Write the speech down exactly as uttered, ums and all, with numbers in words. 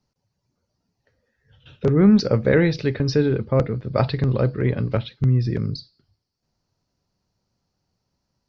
The rooms are variously considered a part of the Vatican Library and Vatican Museums.